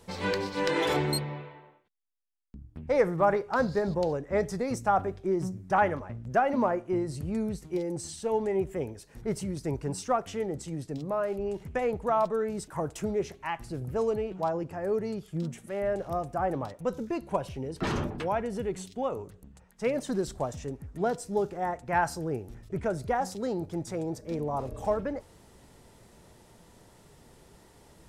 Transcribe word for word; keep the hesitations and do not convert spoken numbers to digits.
Hey everybody, I'm Ben Bowlin, and today's topic is dynamite. Dynamite is used in so many things. It's used in construction, it's used in mining, bank robberies, cartoonish acts of villainy. Wile E. Coyote, huge fan of dynamite. But the big question is, why does it explode? To answer this question, let's look at gasoline, because gasoline contains a lot of carbon